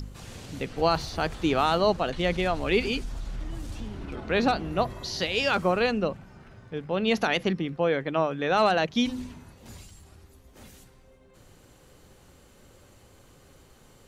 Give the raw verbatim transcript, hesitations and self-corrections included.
De Quas activado. Parecía que iba a morir y... sorpresa, no, se iba corriendo el Pony, esta vez el Pimpollo, que no le daba la kill.